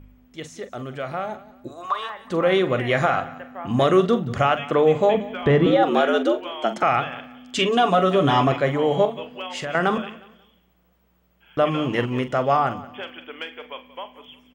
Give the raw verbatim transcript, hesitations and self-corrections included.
इत्यस्य अनुजः ऊमैत्तुरैवर्यः मरुदु भ्रात्रोः पेरिय मरुदु तथा चिन्न मरुदु नामकयोः शरणं निर्मितवान्.